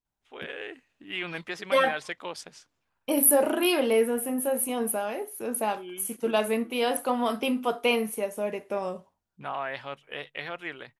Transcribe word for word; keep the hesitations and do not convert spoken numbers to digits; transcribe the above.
Fue, y uno empieza a Ya, imaginarse cosas. es horrible esa sensación, ¿sabes? O sea, Sí. si tú la has sentido es como de impotencia sobre todo. No, es, hor- es, es horrible.